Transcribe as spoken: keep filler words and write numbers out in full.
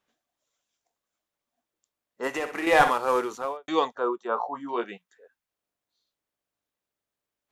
Я тебе прямо говорю, с головенкой у тебя хуевенькая.